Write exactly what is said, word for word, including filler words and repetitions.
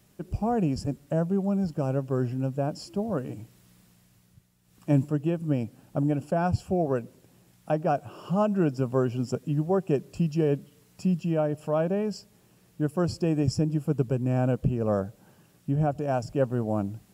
at parties, and everyone has got a version of that story. And forgive me, I'm going to fast forward. I got hundreds of versions. Of, you work at T G I Fridays, your first day they send you for the banana peeler. You have to ask everyone,